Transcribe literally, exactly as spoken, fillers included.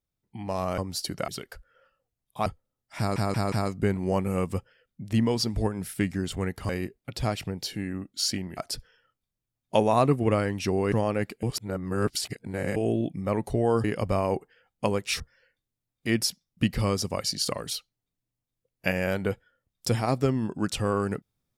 my comes to that music. I have, have, have been one of the most important figures when it comes to attachment to scene music. A lot of what I enjoy, electronic, metalcore, about electro, it's because of I C Stars. And to have them return